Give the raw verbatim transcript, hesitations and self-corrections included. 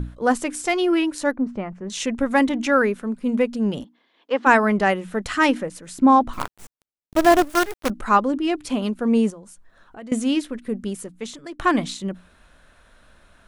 Less extenuating circumstances should prevent a jury from convicting me if I were indicted for typhus or smallpox, but that a verdict would probably be obtained for measles, a disease which could be sufficiently punished in a